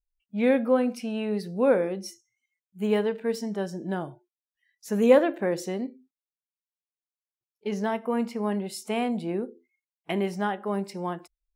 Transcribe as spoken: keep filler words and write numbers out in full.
you're going to use words the other person doesn't know. So the other person is not going to understand you and is not going to want to